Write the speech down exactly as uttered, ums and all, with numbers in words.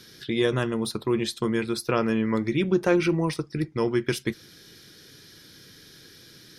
Региональному сотрудничеству между странами Магриба также может открыть новые перспективы.